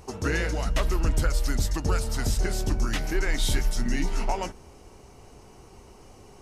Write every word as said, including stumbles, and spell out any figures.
bed. Other intestines, the rest is history. It ain't shit to me. All I'm